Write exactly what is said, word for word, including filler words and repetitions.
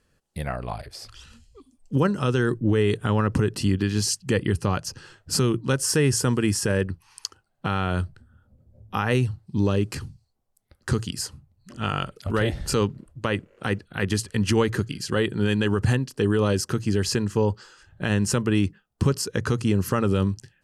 in our lives. One other way I want to put it to you to just get your thoughts. So let's say somebody said, uh, I like cookies, uh, okay. right? So by I, I just enjoy cookies, right? And then they repent, they realize cookies are sinful, and somebody puts a cookie in front of them